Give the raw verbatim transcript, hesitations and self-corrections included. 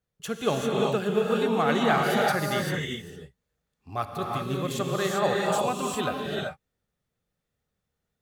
ଗଛଟି ଅଙ୍କୁରିତ ହେବ ବୋଲି ମାଳି ଆଶା ଛାଡ଼ି ଦେଇଥିଲେ, ମାତ୍ର ତିନି ବର୍ଷ ପରେ ଏହା ଅକସ୍ମାତ୍ ଉଠିଲା।